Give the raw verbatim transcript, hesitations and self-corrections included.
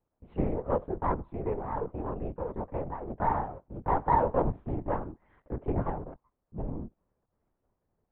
去二十八区那个海地里头就可以买一大一大袋东西这样，就挺好的。嗯。